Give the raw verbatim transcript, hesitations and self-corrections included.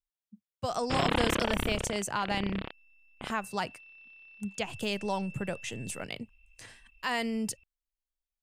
but a lot of those other theatres are then have like decade long productions running. And